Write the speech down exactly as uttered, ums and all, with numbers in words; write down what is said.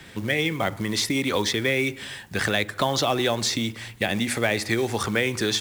mee, maar het ministerie, O C W, de Gelijke Kansen Alliantie, ja, en die verwijst heel veel gemeentes